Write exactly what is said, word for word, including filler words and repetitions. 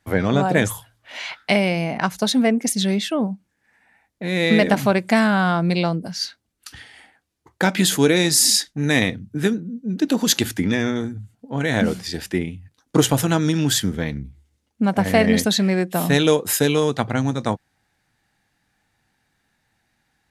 Βαίνω να τρέχω. Ε, αυτό συμβαίνει και στη ζωή σου? Ε, Μεταφορικά μιλώντας. Κάποιες φορές, ναι. Δεν, δεν το έχω σκεφτεί. Είναι ωραία ερώτηση αυτή. Προσπαθώ να μην μου συμβαίνει. Να τα φέρνεις ε, στο συνειδητό. Θέλω, θέλω τα πράγματα τα